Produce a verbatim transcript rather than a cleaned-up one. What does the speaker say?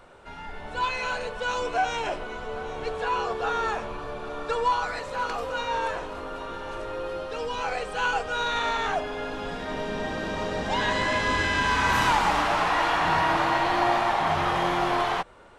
Zion, it's over! It's over! The war is over! The war is over!